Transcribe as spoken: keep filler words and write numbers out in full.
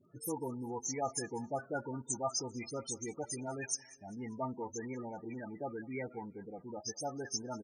Esto con nubosidad se compacta con chubascos dispersos y ocasionales. También bancos de niebla en la primera mitad del día con temperaturas estables sin grandes